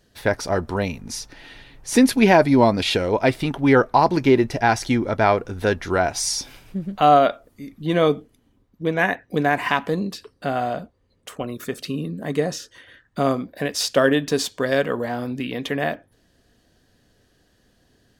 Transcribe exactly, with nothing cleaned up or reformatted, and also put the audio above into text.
affects our brains. Since we have you on the show, I think we are obligated to ask you about The Dress. Uh, you know, when that when that happened, uh, twenty fifteen, I guess, um, and it started to spread around the internet,